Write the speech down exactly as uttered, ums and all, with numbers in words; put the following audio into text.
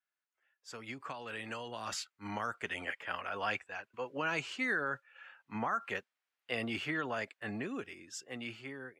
So you call it a no-loss marketing account. I like that. But when I hear market and you hear like annuities and you hear